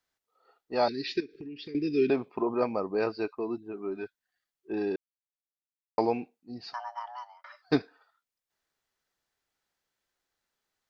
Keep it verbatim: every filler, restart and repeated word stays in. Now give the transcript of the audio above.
Yani işte profesyonelde de öyle bir problem var. Beyaz yaka olunca böyle e, alım insan